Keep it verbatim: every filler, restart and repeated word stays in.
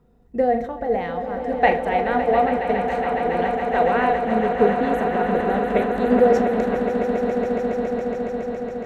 เดินเข้าไปแล้วค่ะ คือแปลกใจมาก เพราะว่ามันเป็นเขานะ แต่ว่ามันมีพื้นที่สำหรับเหมือนว่า trekking ด้วย ใช่ไหมคะ